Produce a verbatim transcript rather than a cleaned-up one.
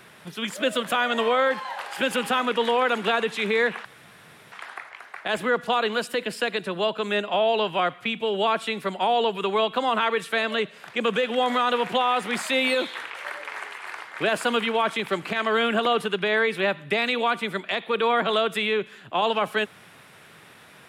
So we spent some time in the Word, spent some time with the Lord. I'm glad that you're here. As we're applauding, let's take a second to welcome in all of our people watching from all over the world. Come on, High Ridge family. Give them a big warm round of applause. We see you. We have some of you watching from Cameroon. Hello to the Berries. We have Danny watching from Ecuador. Hello to you. All of our friends.